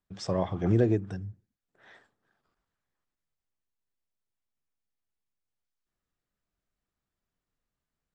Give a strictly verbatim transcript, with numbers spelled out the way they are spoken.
بصراحة جميلة جدا.